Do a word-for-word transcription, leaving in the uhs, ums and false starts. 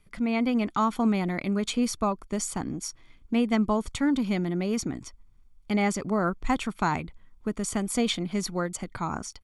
commanding and awful manner in which he spoke this sentence made them both turn to him in amazement, and as it were petrified with the sensation his words had caused.